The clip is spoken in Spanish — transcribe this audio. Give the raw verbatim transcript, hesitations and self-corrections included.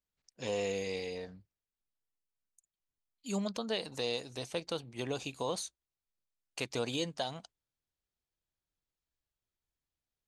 eh, y un montón de, de, de efectos biológicos que te orientan